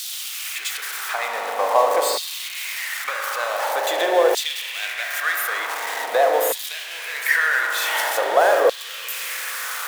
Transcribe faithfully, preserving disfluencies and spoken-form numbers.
just a pain in the bohocus. But, uh, but you do want to chisel at about three feet. That will, that will encourage the lateral